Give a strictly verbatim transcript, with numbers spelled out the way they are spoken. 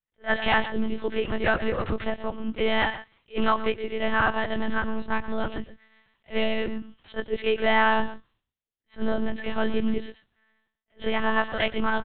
Alle de problemer, de oplever på platformen, det er enormt vigtigt i det her arbejde, at man har nogen at snakke med om det. Øh, så det skal ikke være sådan noget, man skal holde hemmeligt. Altså, jeg har haft rigtig meget